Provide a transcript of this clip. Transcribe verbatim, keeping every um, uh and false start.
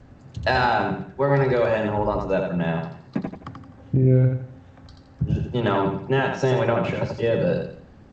Um, we're gonna go ahead and hold on to that for now. Yeah. You know, not saying we don't trust you, but